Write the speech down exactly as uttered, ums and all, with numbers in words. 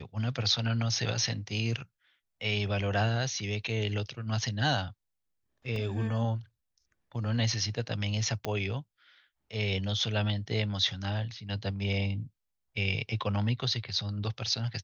una persona no se va a sentir eh, valorada si ve que el otro no hace nada. Eh, Ujú. uno, uno necesita también ese apoyo, eh, no solamente emocional, sino también eh, económico, si es que son dos personas que